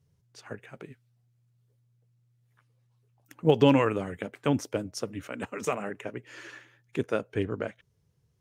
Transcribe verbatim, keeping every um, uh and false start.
It's a hard copy. Well, don't order the hard copy. Don't spend seventy-five dollars on a hard copy. Get the paperback.